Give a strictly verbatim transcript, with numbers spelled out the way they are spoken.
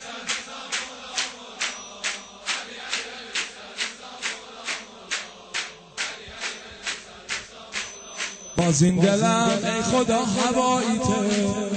باز این دلم ای خدا هواییته